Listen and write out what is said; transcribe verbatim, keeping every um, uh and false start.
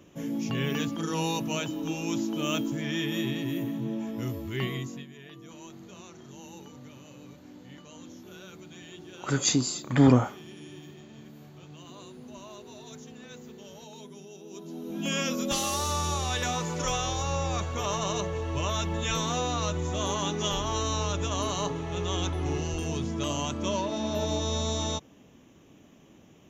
Через пропасть пустоты ввысь ведет дорога и волшебный. Включись, дура. Нам помочь не смогут, не зная страха, подняться надо над пустотой.